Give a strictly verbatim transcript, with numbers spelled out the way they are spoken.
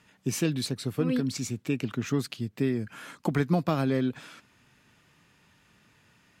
et celle du saxophone, oui. comme si c'était quelque chose qui était complètement parallèle.